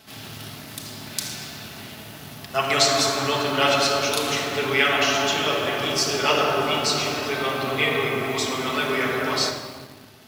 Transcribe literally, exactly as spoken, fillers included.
Na wniosek wspólnoty braci z Kościoła świętego Jana Chrzciciela w Legnicy Rada Prowincji świętego Antoniego i błogosławionego Jakuba